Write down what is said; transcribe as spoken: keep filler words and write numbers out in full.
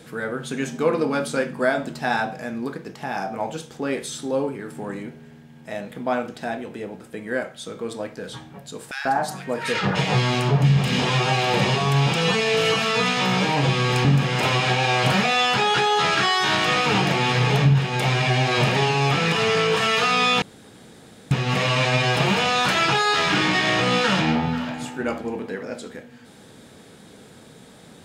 forever. So just go to the website, grab the tab, and look at the tab, and I'll just play it slow here for you, and combine with the tab, you'll be able to figure out. So it goes like this. So fast, like this. I screwed up a little bit there, but that's okay.